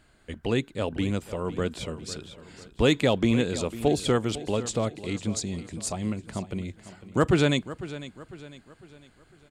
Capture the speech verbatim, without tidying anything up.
Blake Albina Thoroughbred Services. Blake Albina is a full-service bloodstock agency and consignment company representing